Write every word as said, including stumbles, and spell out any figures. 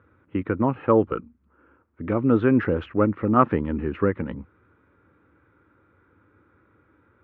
He could not help it. The governor's interest went for nothing in his reckoning.